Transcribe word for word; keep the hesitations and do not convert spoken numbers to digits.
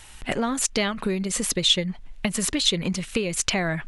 At last doubt grew into suspicion, and suspicion into fierce terror.